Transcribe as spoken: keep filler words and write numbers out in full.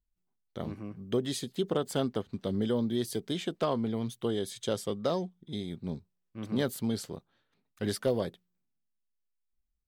Там, угу. До десяти процентов, ну, там, миллион двести ты считал, миллион сто я сейчас отдал, и, ну, угу. нет смысла рисковать.